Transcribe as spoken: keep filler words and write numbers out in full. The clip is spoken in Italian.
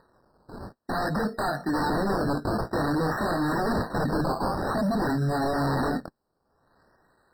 La maggior parte delle loro produzioni sono rivestite da ossa di legno nero.